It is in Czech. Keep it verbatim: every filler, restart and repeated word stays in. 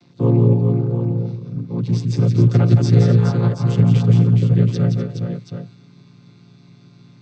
o tisíciletou tradici a přemýšlení o věce.